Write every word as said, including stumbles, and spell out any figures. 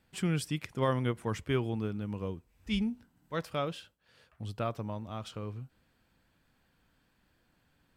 Journalistiek, de warming-up voor speelronde nummer tien. Bart Vrouws, onze dataman, aangeschoven.